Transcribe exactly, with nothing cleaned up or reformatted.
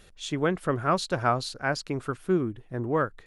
She went from house to house asking for food and work.